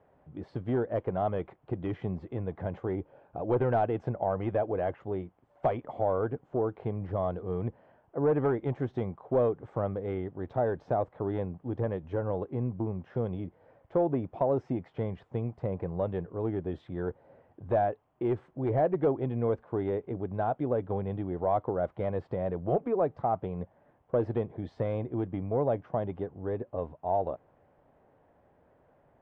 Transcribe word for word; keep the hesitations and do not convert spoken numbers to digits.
severe economic conditions in the country, uh, whether or not it's an army that would actually fight hard for Kim Jong-un. I read a very interesting quote from a retired South Korean Lieutenant General In Boom-chun. He told the Policy Exchange think tank in London earlier this year that if we had to go into North Korea, it would not be like going into Iraq or Afghanistan. It won't be like topping President Hussein. It would be more like trying to get rid of Allah.